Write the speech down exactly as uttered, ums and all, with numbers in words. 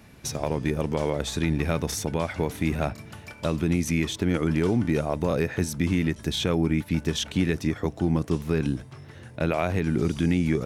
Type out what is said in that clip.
عربي أربعة وعشرين لهذا الصباح، وفيها: ألبنيزي يجتمع اليوم بأعضاء حزبه للتشاور في تشكيلة حكومة الظل. العاهل الأردني